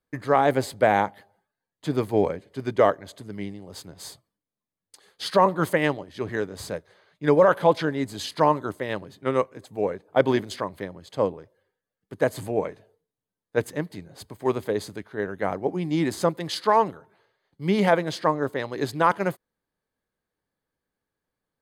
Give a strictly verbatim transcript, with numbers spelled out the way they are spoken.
to drive us back to the void, to the darkness, to the meaninglessness. Stronger families, you'll hear this said. You know, what our culture needs is stronger families. No, no, it's void. I believe in strong families, totally. But that's void. That's emptiness before the face of the Creator God. What we need is something stronger. Me having a stronger family is not going to